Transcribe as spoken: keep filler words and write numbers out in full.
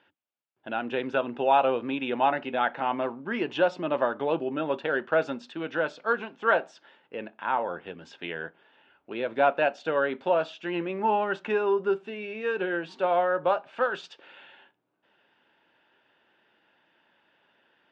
And I'm James Evan Pilato of Media Monarchy dot com, a readjustment of our global military presence to address urgent threats in our hemisphere. We have got that story, plus streaming wars killed the theater star. But first,